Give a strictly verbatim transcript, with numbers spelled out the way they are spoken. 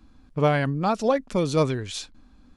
But I am not like those others.